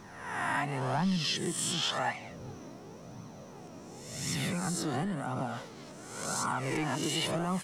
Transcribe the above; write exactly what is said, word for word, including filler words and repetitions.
Eine lange Spitzenschrei. Sie waren zu Ende, aber Arme Ding hatte sich verlaufen.